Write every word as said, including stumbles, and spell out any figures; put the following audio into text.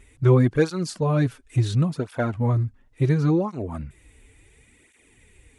Though a peasant's life is not a fat one, it is a long one.